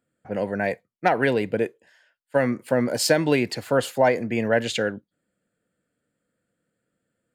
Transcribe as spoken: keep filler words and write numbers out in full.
happen overnight. Not really, but it from from assembly to first flight and being registered